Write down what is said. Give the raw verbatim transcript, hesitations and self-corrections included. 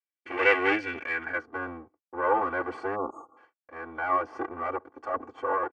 for whatever reason, and has been rolling ever since. And now it's sitting right up at the top of the chart.